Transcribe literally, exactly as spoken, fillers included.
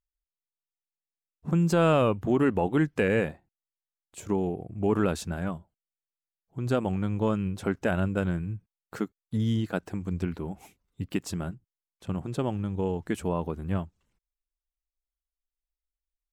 혼자 뭐를 먹을 때 주로 뭐를 하시나요? 혼자 먹는 건 절대 안 한다는 극이 같은 분들도 있겠지만 저는 혼자 먹는 거 꽤 좋아하거든요.